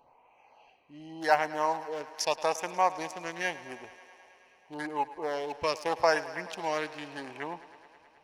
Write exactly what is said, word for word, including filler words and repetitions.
E a reunião só está sendo uma bênção na minha vida. O, o, o pastor faz vinte e uma horas de jejum